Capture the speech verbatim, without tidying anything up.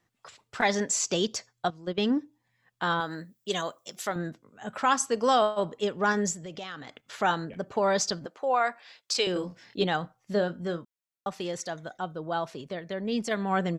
present state of living. Um, you know, from across the globe, it runs the gamut from yeah. the poorest of the poor to, you know, the the wealthiest of the of the wealthy. Their their needs are more than